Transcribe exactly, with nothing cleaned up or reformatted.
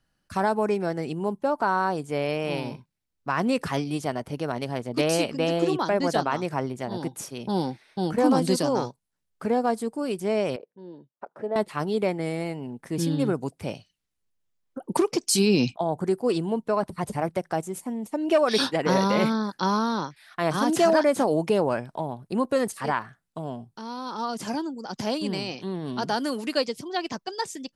갈아버리면은 잇몸뼈가 이제 어. 많이 갈리잖아. 되게 많이 갈리잖아. 그치. 내, 근데 내 그러면 안 이빨보다 되잖아. 많이 갈리잖아. 어, 그치? 어, 어, 그러면 안 되잖아. 그래가지고, 그래가지고 이제 음, 그날 당일에는 그 음. 식립을 못 해. 그렇겠지. 어, 그리고 잇몸뼈가 다 자랄 때까지 한 삼 개월을 기다려야 돼. 아, 아, 아니야, 아, 자라, 자, 삼 개월에서 오 개월. 어, 잇몸뼈는 에, 자라. 어, 아, 아, 잘하는구나. 아, 응, 다행이네. 아, 응. 나는 우리가 이제 성장이 다 끝났으니까